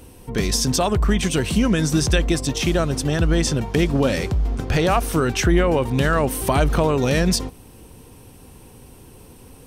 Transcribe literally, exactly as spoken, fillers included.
base. Since all the creatures are humans, this deck gets to cheat on its mana base in a big way. The payoff for a trio of narrow five color lands